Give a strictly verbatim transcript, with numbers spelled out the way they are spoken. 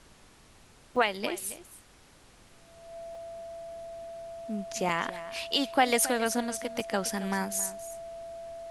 ¿Cuáles? Ya. ¿Y cuáles juegos son los que te causan más?